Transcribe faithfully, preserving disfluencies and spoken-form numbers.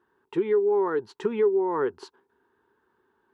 To your wards, to your wards!